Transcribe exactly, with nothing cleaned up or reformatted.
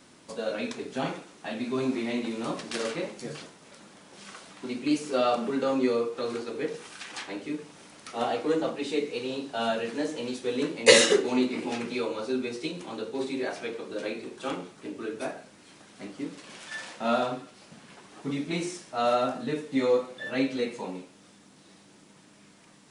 The right hip joint. I'll be going behind you now. Is that okay? Yes. Could you please uh, pull down your trousers a bit? Thank you. Uh, I couldn't appreciate any uh, redness, any swelling, any bony deformity or muscle wasting on the posterior aspect of the right hip joint. You can pull it back. Thank you. Uh, could you please uh, lift your right leg for me?